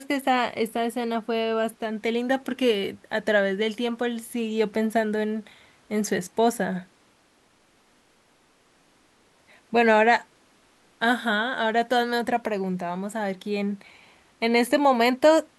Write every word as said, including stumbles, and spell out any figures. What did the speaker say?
que esa, esa escena fue bastante linda porque a través del tiempo él siguió pensando en, en su esposa. Bueno, ahora, ajá, ahora tú hazme otra pregunta. Vamos a ver quién. En este momento